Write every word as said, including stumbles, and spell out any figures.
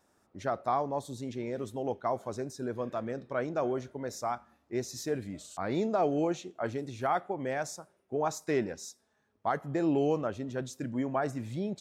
Já está os nossos engenheiros no local fazendo esse levantamento para ainda hoje começar esse serviço. Ainda hoje a gente já começa com as telhas. Parte de lona, a gente já distribuiu mais de vinte